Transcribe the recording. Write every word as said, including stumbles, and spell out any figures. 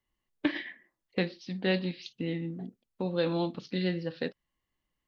C'est super difficile. Faut vraiment, parce que j'ai déjà fait.